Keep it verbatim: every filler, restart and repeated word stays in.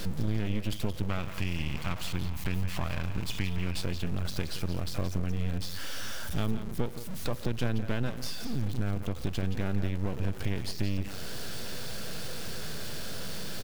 Leo, you just talked about the absolute bin fire that's been U S A Gymnastics for the last however many years. Um, but Doctor Jen Bennett, who's now Doctor Jen Gandhi, wrote her PhD